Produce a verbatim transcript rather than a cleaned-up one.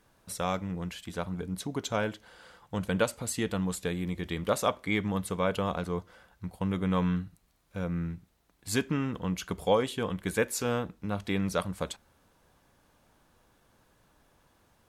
sagen und die Sachen werden zugeteilt. Und wenn das passiert, dann muss derjenige dem das abgeben und so weiter. Also im Grunde genommen ähm, Sitten und Gebräuche und Gesetze, nach denen Sachen verteilt